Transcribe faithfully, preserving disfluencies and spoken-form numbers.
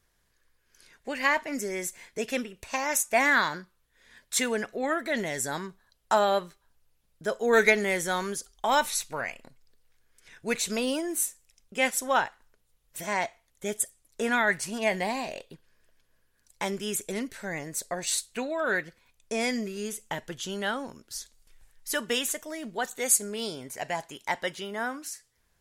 What happens is they can be passed down to an organism of the organism's offspring, which means, guess what? That it's in our D N A. And these imprints are stored in these epigenomes. So basically what this means about the epigenomes